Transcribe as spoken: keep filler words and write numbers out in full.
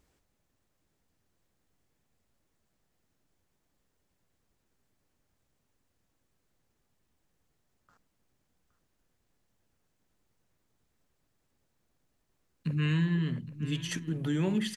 Hmm, hiç duymamıştım.